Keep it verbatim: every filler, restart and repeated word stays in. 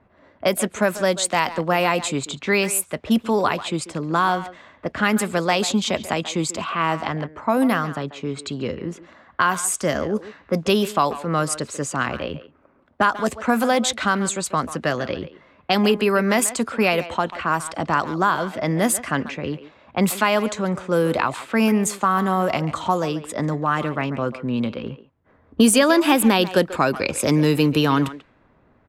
It's a privilege that the way I choose to dress, the people I choose to love, the kinds of relationships I choose to have, and the pronouns I choose to use are still the default for most of society. But with privilege comes responsibility, and we'd be remiss to create a podcast about love in this country and fail to include our friends, whānau, and colleagues in the wider rainbow community. New Zealand has made good progress in moving beyond